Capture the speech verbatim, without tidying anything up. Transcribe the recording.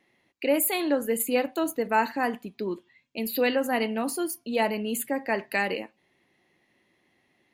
Crece en los desiertos de baja altitud, en suelos arenosos y arenisca calcárea.